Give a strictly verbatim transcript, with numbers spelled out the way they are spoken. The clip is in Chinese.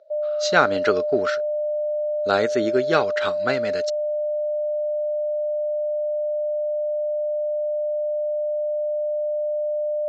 下面这个故事来自一个药厂妹妹的。